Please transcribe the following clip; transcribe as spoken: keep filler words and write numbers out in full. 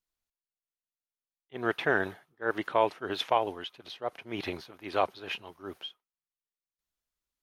In return, Garvey called for his followers to disrupt meetings of these oppositional groups.